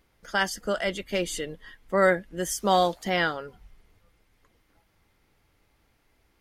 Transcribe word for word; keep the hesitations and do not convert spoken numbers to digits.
classical education for the small town.